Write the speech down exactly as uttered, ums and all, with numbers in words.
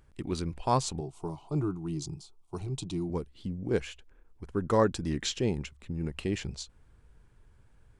It was impossible for a hundred reasons for him to do what he wished with regard to the exchange of communications.